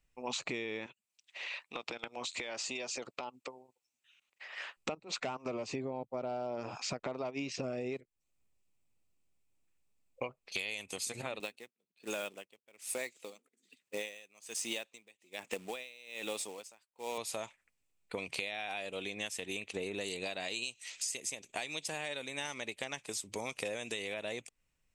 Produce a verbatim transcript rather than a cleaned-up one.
Tenemos que, no tenemos que así hacer tanto, tanto escándalo, así como para sacar la visa e ir. Ok, entonces la verdad que, la verdad que perfecto. Eh, no sé si ya te investigaste vuelos o esas cosas. ¿Con qué aerolínea sería increíble llegar ahí? Sí, sí, hay muchas aerolíneas americanas que supongo que deben de llegar ahí.